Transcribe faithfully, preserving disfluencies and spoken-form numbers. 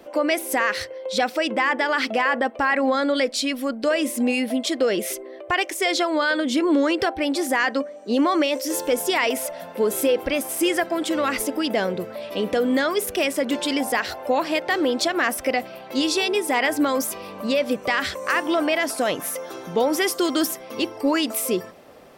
Começar, já foi dada a largada para o ano letivo dois mil e vinte e dois. Para que seja um ano de muito aprendizado e momentos especiais, você precisa continuar se cuidando. Então não esqueça de utilizar corretamente a máscara, higienizar as mãos e evitar aglomerações. Bons estudos e cuide-se!